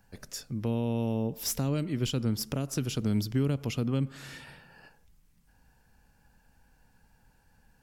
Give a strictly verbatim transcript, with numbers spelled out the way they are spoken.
Bo wstałem i wyszedłem z pracy, wyszedłem z biura, poszedłem